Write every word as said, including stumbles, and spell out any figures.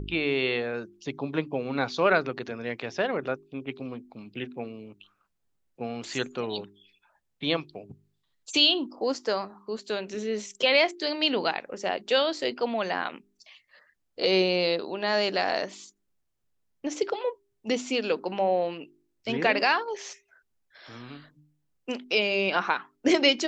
que se cumplen con unas horas lo que tendrían que hacer, ¿verdad? Tienen que como cumplir con, con un cierto Sí. tiempo. Sí, justo, justo. Entonces, ¿qué harías tú en mi lugar? O sea, yo soy como la, eh, una de las, no sé cómo decirlo, como ¿Líder? encargadas. Ujú. Eh, ajá. De hecho,